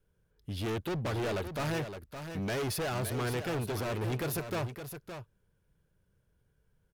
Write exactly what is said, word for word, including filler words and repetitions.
یہ تو بڑھیا لگتا ہے، میں اسے آزمانے کا انتظار نہیں کر سکتا۔